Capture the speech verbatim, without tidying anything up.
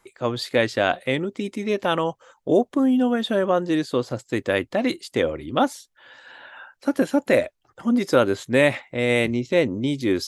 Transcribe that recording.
株式会社 エヌティーティー データのオープンイノベーションエヴァンジェリストをさせていただいたりしております。さてさて、本日はですね、えー、にせんにじゅう